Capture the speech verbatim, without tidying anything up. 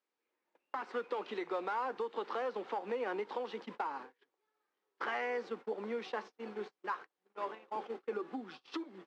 Passe le temps qu'il est gomma, d'autres treize ont formé un étrange équipage. Treize pour mieux chasser le snark, il aurait rencontré le bouge Joumi.